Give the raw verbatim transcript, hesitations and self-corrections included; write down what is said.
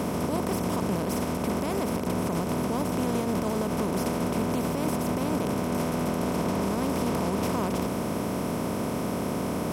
Vocus Partners to benefit from a twelve billion dollars boost to defense spending. Nine people charged